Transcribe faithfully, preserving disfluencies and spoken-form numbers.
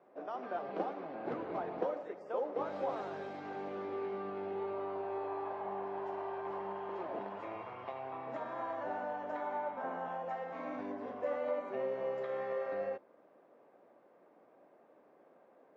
Number one, two, five, four, six, oh, one, one.